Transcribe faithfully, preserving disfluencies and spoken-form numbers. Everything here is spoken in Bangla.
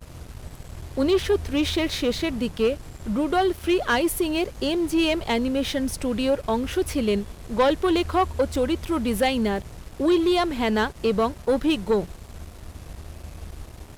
উনিশশো ত্রিশের শেষের দিকে Rudolf free আইসিংয়ের M G M animation স্টুডিওর অংশ ছিলেন গল্প লেখক ও চরিত্র ডিজাইনার উইলিয়াম হ্যানা এবং অভিজ্ঞ।